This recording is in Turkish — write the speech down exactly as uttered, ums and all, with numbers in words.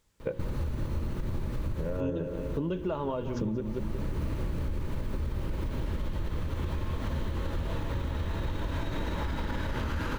Yani. Fındık, fındık lahmacun. Fındık. Fındık.